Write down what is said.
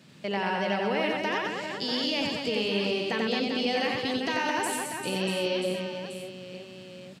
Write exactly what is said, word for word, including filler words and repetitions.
de la, de la huerta, y este, también piedras pintadas. Eh,